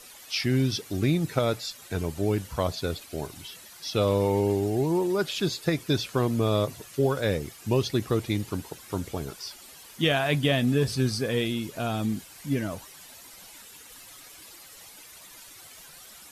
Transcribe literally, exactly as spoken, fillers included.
Choose lean cuts and avoid processed forms. So let's just take this from uh, four A, mostly protein from from plants. Yeah, again, this is a, um, you know,